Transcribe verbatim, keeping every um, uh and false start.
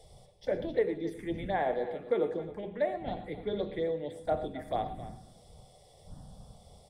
Cioè tu devi discriminare tra quello che è un problema e quello che è uno stato di fatto.